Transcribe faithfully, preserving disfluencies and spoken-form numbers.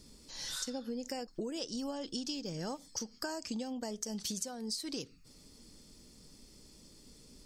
제가 보니까 올해 이월 일일에요. 국가균형발전 비전 수립.